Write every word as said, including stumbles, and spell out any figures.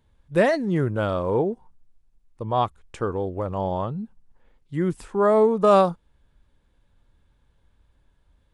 Then, you know," the Mock Turtle went on, "you throw the